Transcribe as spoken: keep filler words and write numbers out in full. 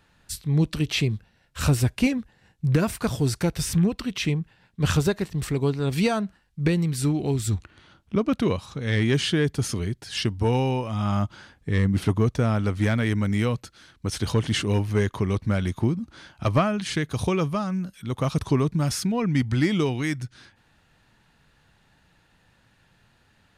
סמוטריצ'ים חזקים, דווקא חוזקת הסמוטריצ'ים מחזקת את מפלגות הלוויין, בין אם זו או זו. לא בטוח. יש תסריט שבו המפלגות הלוויין הימניות מצליחות לשאוב קולות מהליכוד, אבל שכחול לבן לוקחת קולות מהשמאל מבלי להוריד